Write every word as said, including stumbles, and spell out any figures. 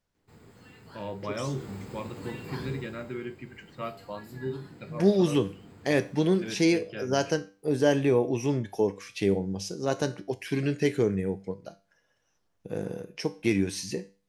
Aa, Çok bayağı uzunmuş. Bu arada korku filmleri genelde böyle bir buçuk saat bandında olup bir defa bu Bu kadar uzun. Evet, bunun evet şeyi denk gelmemiş. zaten özelliği o, uzun bir korku şeyi olması. Zaten o türünün tek örneği o konuda. Ee, çok geriyor sizi.